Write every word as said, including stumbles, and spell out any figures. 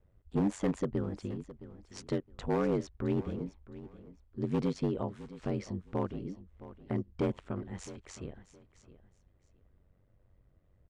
insensibility, stertorous breathing, lividity of face and body, and death from asphyxia.